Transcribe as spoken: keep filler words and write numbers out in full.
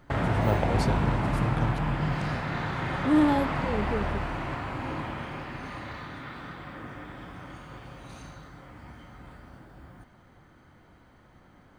卖保险的这种感觉。啊，对对对。